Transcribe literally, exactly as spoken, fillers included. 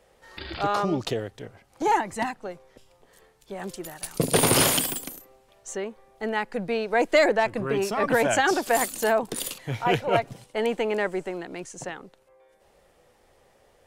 The um, cool character. Yeah, exactly. Yeah, empty that out. See? And that could be, right there, that could be a great sound effect. So I collect anything and everything that makes a sound.